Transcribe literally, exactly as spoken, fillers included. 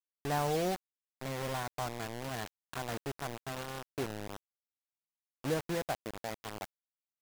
แล้วในเวลาตอนนั้นเนี่ยอะไรที่ทำให้คุณเลือกที่จะตัดสินใจทำแบบ